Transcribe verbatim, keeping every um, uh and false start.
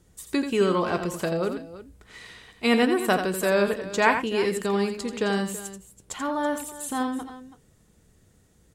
spooky little episode. And in this episode, Jackie is going to just tell us some